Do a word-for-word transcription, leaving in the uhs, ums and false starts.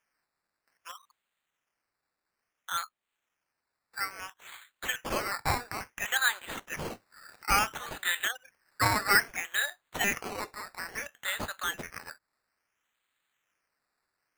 Türkiye'nin en büyük gölü hangisidir? Altın Gölü, Yorgan Gölü, Zeytinburnu Gölü ve Sapanca Gölü.